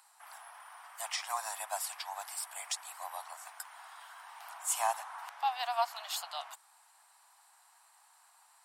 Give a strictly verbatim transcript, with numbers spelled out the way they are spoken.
Znači, ljude treba se čuvati i sprečiti njihov odlazak. Zijada? Pa vjerovatno ništa dobro.